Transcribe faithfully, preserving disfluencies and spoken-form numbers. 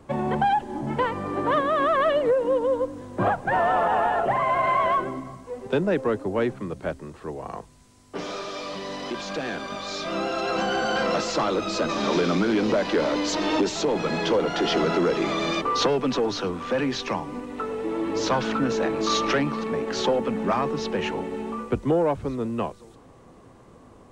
Then they broke away from the pattern for a while. It stands, a silent sentinel in a million backyards, with Solvent toilet tissue at the ready. Solvent's also very strong. Softness and strength make Solvent rather special. But more often than not,